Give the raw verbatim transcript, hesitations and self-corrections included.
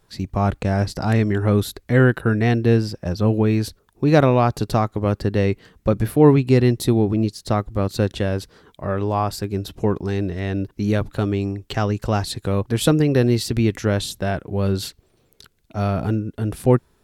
Podcast. I am your host, Eric Hernandez. As always, we got a lot to talk about today, but before we get into what we need to talk about, such as our loss against Portland and the upcoming Cali Classico, there's something that needs to be addressed that was uh, un- unfortunate.